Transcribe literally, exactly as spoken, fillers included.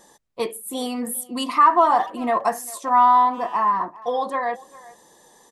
It seems we have a, you know, a strong, uh, older